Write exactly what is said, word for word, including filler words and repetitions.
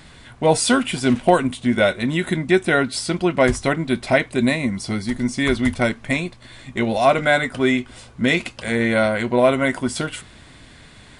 Well, search is important to do that, and you can get there simply by starting to type the name. So as you can see, as we type paint, it will automatically make a, uh, it will automatically search.